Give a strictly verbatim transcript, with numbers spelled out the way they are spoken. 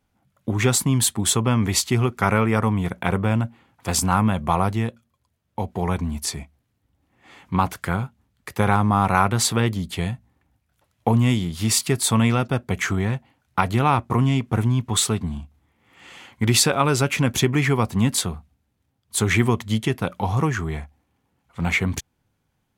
úžasným způsobem vystihl Karel Jaromír Erben ve známé baladě o polednici. Matka, která má ráda své dítě, o něj jistě co nejlépe pečuje a dělá pro něj první poslední. Když se ale začne přibližovat něco, co život dítěte ohrožuje, v našem